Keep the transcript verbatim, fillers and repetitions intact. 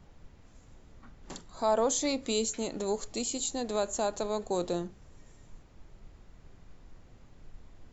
хорошие песни двух тысячно двадцатого года